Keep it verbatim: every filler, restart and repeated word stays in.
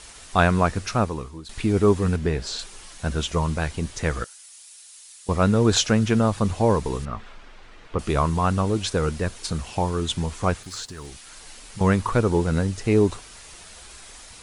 I am like a traveller who has peered over an abyss and has drawn back in terror. What I know is strange enough and horrible enough, but beyond my knowledge there are depths and horrors more frightful still, more incredible than any tale